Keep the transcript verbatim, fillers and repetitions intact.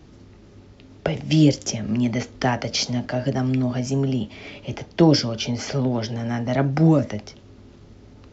Поверьте, мне достаточно, когда много земли. Это тоже очень сложно, надо работать.